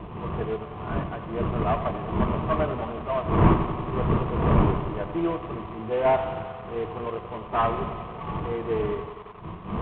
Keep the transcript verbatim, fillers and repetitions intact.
posterior aquí al traslado fallece con la zona. En el momento avanzamos en los procesos investigativos con el fin de dar eh, con los responsables eh, de